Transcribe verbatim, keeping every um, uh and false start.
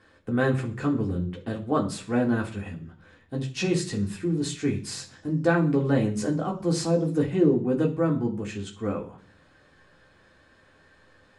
The man from Cumberland at once ran after him, and chased him through the streets, and down the lanes, and up the side of the hill where the bramble bushes grow.